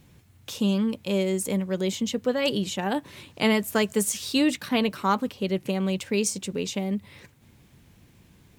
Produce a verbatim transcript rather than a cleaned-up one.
King is in a relationship with Aisha, and it's like this huge kind of complicated family tree situation.